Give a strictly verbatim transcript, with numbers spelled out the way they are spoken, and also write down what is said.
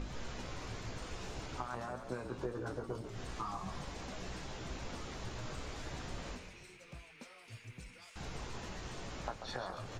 हाँ यार तेरे तेरे घर तो हाँ अच्छा